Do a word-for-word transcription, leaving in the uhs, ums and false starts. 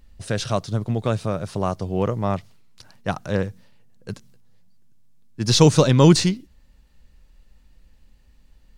vers gehad. Toen heb ik hem ook al even, even laten horen. Maar ja, uh, het, dit is zoveel emotie.